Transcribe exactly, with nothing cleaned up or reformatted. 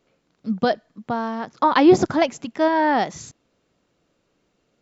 bird park oh I used to collect stickers